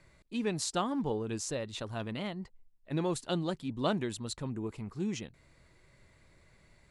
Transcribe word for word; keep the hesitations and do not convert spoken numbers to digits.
Even Stamboul, it is said, shall have an end, and the most unlucky blunders must come to a conclusion.